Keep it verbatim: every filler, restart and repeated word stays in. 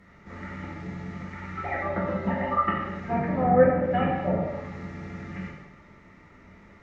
How come I where's the pencil?